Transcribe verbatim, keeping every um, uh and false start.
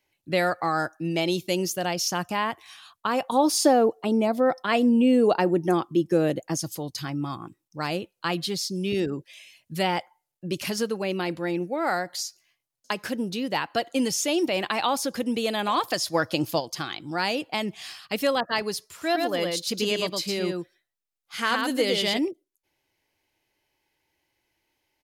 There are many things that I suck at. I also, I never, I knew I would not be good as a full-time mom, right? I just knew that because of the way my brain works, I couldn't do that. But in the same vein, I also couldn't be in an office working full-time, right? And I feel like I was privileged, privileged to, be, to be able, able to have, have the vision, vision